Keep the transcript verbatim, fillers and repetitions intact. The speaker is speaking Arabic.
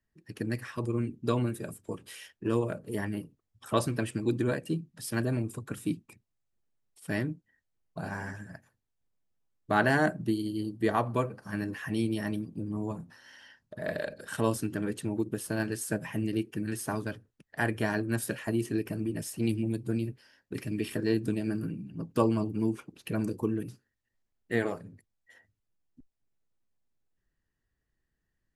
لكنك حاضر دوما في افكاري. اللي هو يعني خلاص انت مش موجود دلوقتي، بس انا دايما بفكر فيك. فاهم؟ و- بعدها بي بيعبر عن الحنين، يعني ان هو آه خلاص انت ما بقتش موجود، بس انا لسه بحن ليك، انا لسه عاوز أر- ارجع لنفس الحديث اللي كان بينسيني هموم الدنيا، اللي كان بيخلي الدنيا من من الضلمه للنور، الكلام ده كله يعني. ايه رايك؟